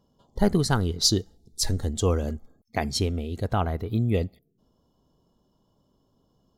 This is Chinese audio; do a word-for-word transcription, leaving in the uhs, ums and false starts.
态度上也是诚恳做人，感谢每一个到来的因缘。